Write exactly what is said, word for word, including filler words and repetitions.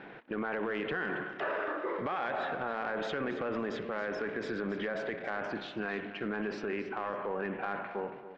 no matter where you turned. But uh, I was certainly pleasantly surprised. Like, this is a majestic passage tonight, tremendously powerful and impactful.